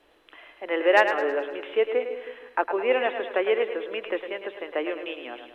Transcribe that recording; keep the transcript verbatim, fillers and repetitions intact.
En el verano de dos mil siete acudieron a estos talleres dos mil trescientos treinta y uno niños,